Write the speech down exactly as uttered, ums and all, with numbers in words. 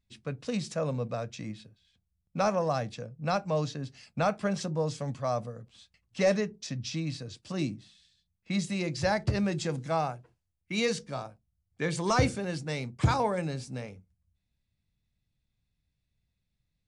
but please tell them about Jesus. Not Elijah, not Moses, not principles from Proverbs. Get it to Jesus, please. He's the exact image of God. He is God. There's life in his name, power in his name.